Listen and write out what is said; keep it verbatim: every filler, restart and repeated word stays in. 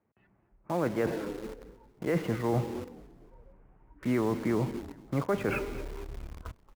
Молодец. Я сижу. Пиво пью. Не хочешь?